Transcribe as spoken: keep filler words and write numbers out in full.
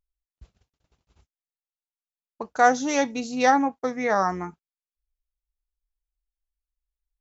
покажи обезьяну павиана